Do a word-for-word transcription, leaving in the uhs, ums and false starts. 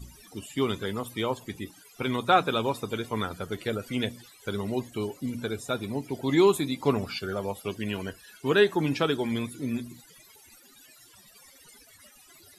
discussione tra i nostri ospiti, prenotate la vostra telefonata, perché alla fine saremo molto interessati, molto curiosi di conoscere la vostra opinione. Vorrei cominciare con un,